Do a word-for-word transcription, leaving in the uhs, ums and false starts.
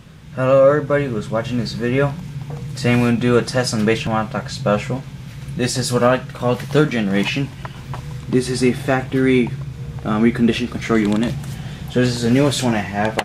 Hello everybody who's watching this video. Today I'm going to do a test on Bastion Laptop Special. This is what I like to call the third generation. This is a factory um, reconditioned control unit. So this is the newest one I have.